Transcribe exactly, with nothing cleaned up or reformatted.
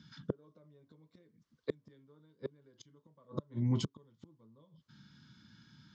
pero también como que entiendo en el, en el hecho y lo comparo también mucho con el fútbol, ¿no?